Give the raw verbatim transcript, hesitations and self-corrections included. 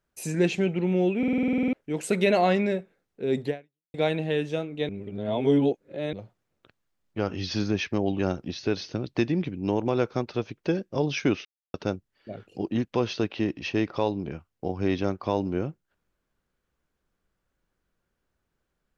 Sizleşme durumu oluyor. Yoksa gene aynı e, gerginlik, aynı heyecan gene burada. Yani böyle o- en... Ya hissizleşme ol yani ister istemez. Dediğim gibi normal akan trafikte alışıyorsun zaten. Belki. O ilk baştaki şey kalmıyor. O heyecan kalmıyor.